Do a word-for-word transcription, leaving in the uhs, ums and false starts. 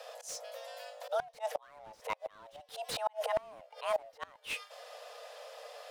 Bluetooth wireless technology keeps you in command and in touch.